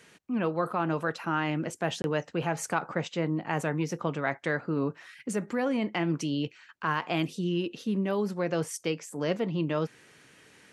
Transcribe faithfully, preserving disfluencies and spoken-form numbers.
you know, work on over time, especially with, we have Scott Christian as our musical director, who is a brilliant M D, uh, and he he knows where those stakes live, and he knows